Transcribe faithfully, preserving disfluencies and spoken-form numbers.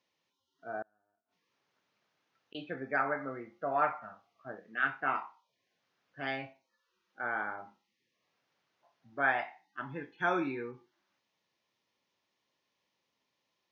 uh, each of the Java memory stores now called nonstop. Okay, uh, but I'm here to tell you